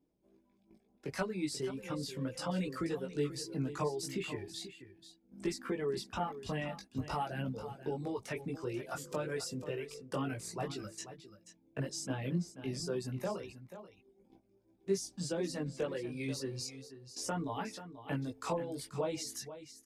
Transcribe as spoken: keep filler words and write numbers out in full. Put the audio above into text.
The colour you see comes from a tiny critter that lives in the coral's tissues. This critter is part plant and part animal, or more technically, a photosynthetic dinoflagellate, and its name is zooxanthellae. This zooxanthellae uses sunlight and the coral's waste